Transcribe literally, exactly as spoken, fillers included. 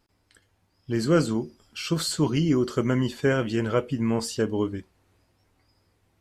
Les oiseaux, chauves-souris et autres mammifères viennent rapidement s'y abreuver.